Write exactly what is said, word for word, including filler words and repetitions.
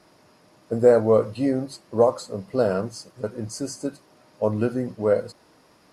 There were dunes, rocks and plants that insisted on living where